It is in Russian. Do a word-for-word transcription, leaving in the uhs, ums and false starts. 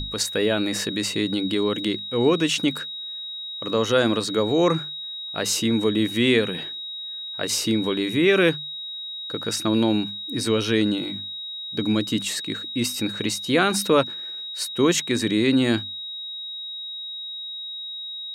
постоянный собеседник Георгий Лодочник. Продолжаем разговор о символе веры. О символе веры, как основном изложении догматических истин христианства с точки зрения